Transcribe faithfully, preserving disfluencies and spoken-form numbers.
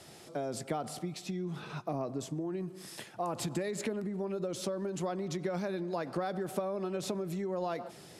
as God speaks to you uh, this morning. Uh, today's going to be one of those sermons where I need you to go ahead and like grab your phone. I know some of you are like,